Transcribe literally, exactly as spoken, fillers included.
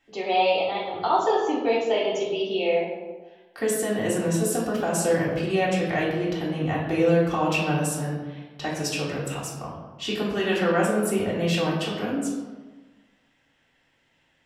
DeRay, and I am also super excited to be here. Kristen is an assistant professor and pediatric I D attending at Baylor College of Medicine, Texas Children's Hospital. She completed her residency at Nationwide Children's